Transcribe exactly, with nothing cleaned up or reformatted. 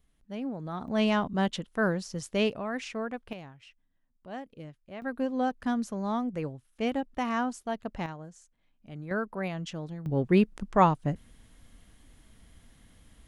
They will not lay out much at first as they are short of cash, but if ever good luck comes along, they will fit up the house like a palace, and your grandchildren will reap the profit.